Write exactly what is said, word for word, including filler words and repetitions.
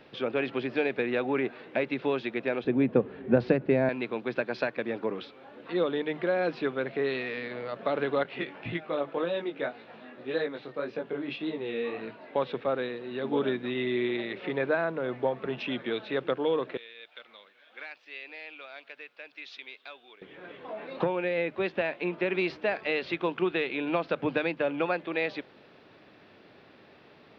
Sono a tua disposizione per gli auguri ai tifosi che ti hanno seguito da sette anni con questa casacca biancorossa. Io li ringrazio perché, a parte qualche piccola polemica, direi che mi sono stati sempre vicini e posso fare gli auguri di fine d'anno e un buon principio, sia per loro che per noi. Grazie Nello, anche a te tantissimi auguri. Con eh, questa intervista eh, si conclude il nostro appuntamento al novantunesimo.